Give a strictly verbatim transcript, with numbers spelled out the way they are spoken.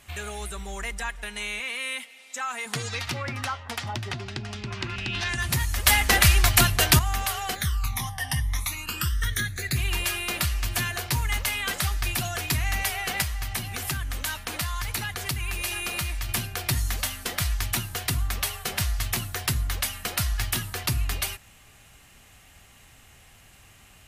रोज मोड़े जट ने चाहे होवे कोई लख खजली मेरा जट दे ड्रीम बदलो ओतने तसेरी उत नचदी चल कुड़े ते आ शौकी गोरीए नी सानू ना पिनार कचदी